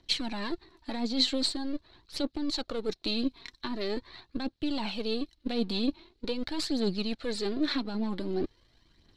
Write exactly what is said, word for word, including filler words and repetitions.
ईश्वरा राजेश र'शन, सपन चक्रवर्ती आरो बाप्पी लाहिरी बायदि देंखो सुजुगिरिफोरजों हाबा मावदोंमोन।